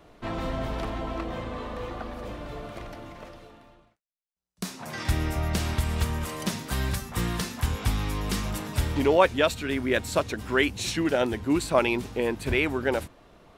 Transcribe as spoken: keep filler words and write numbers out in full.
You know what? Yesterday we had such a great shoot on the goose hunting, and today we're gonna